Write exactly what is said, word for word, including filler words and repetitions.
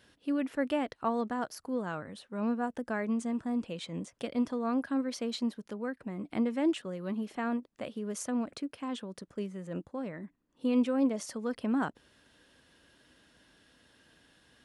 He would forget all about school hours, roam about the gardens and plantations, get into long conversations with the workmen, and eventually, when he found that he was somewhat too casual to please his employer, he enjoined us to look him up.